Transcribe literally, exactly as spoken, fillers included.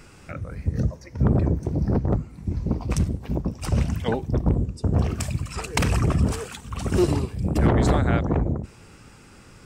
All right, buddy. Here, I'll take the hook in. Oh. It's all right. It's all right. No, he's not happy.